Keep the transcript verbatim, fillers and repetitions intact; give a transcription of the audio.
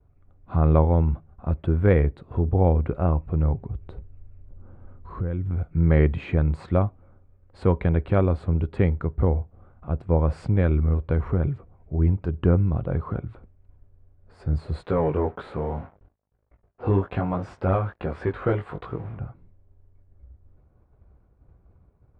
handlar om att du vet hur bra du är på något. Självmedkänsla, så kan det kallas om du tänker på att vara snäll mot dig själv och inte döma dig själv. Sen så står det också, hur kan man stärka sitt självförtroende?